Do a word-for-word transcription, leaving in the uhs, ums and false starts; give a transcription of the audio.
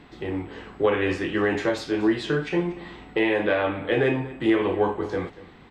in what it is that you're interested in researching, and um, and then being able to work with them.